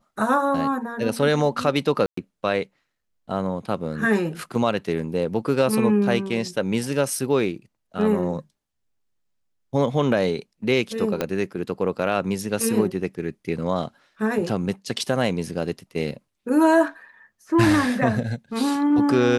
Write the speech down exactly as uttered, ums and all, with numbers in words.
はい。ああ、なだからそれるほどね。もカビとかいっぱい、あの、多分はい。含まれてるんで、僕がうーその体験しん。た水がすごい、あの、ええほん本来、冷気とかが出ええてくるところから水がすごい出ええてくるっていうのは、はい。多分めっちゃ汚い水が出てて、うわ、そうなんだ。うー僕、